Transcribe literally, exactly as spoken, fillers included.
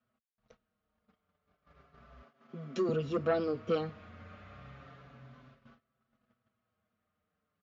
Дура ебанутая.